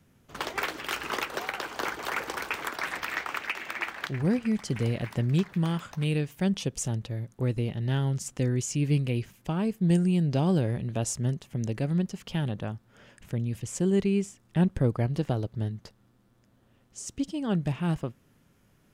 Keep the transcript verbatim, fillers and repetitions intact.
We're here today at the Mi'kmaq Native Friendship Center, where they announced they're receiving a five million dollars investment from the Government of Canada for new facilities and program development. Speaking on behalf of